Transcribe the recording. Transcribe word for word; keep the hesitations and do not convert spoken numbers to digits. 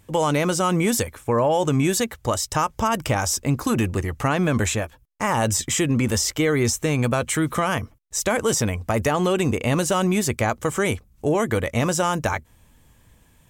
On Amazon Music for all the music plus top podcasts included with your Prime membership. Ads shouldn't be the scariest thing about true crime. Start listening by downloading the Amazon Music app for free or go to amazon dot com.